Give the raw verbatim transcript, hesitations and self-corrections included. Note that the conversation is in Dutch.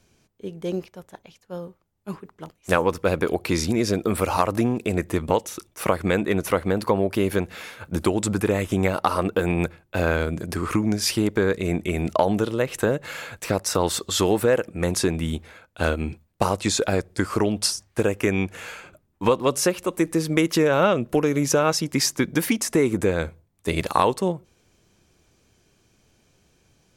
ik denk dat dat echt wel een goed plan is. Ja, wat we hebben ook gezien is een, een verharding in het debat. Het fragment, in het fragment kwam ook even de doodsbedreigingen aan een, uh, de groene schepen in, in Anderlecht. Hè. Het gaat zelfs zover. Mensen die um, paaltjes uit de grond trekken. Wat, wat zegt dat? Dit is een beetje uh, een polarisatie. Het is de, de fiets tegen de, tegen de auto.